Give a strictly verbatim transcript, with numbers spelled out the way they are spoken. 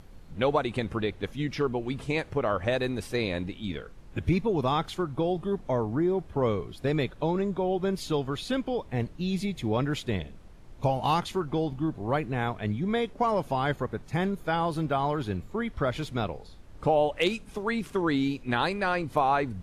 Nobody can predict the future, but we can't put our head in the sand either. The people with Oxford Gold Group are real pros. They make owning gold and silver simple and easy to understand. Call Oxford Gold Group right now, and you may qualify for up to ten thousand dollars in free precious metals. Call eight three three, nine nine five